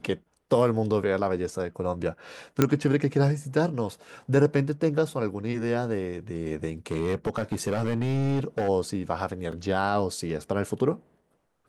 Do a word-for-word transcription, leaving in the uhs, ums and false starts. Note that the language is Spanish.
que todo el mundo vea la belleza de Colombia. Pero qué chévere que quieras visitarnos. De repente tengas alguna idea de, de, de en qué época quisieras venir, o si vas a venir ya, o si es para el futuro.